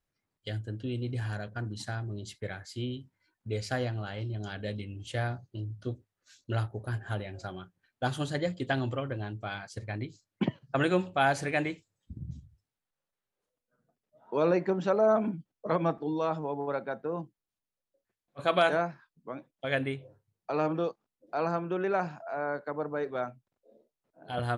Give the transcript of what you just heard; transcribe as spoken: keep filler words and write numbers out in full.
yang tentu ini diharapkan bisa menginspirasi desa yang lain yang ada di Indonesia untuk melakukan hal yang sama. Langsung saja kita ngobrol dengan Pak Srikandi. Assalamualaikum Pak Srikandi. Waalaikumsalam warahmatullahi wabarakatuh. Apa kabar ya, Bang Pak Kandi? Alhamdulillah, Alhamdulillah uh, kabar baik Bang. Alhamdulillah.